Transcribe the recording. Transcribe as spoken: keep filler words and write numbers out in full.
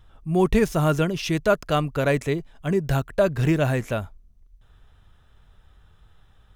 मोठे सहाजण शेतात काम करायचे आणि धाकटा घरी रहायचा.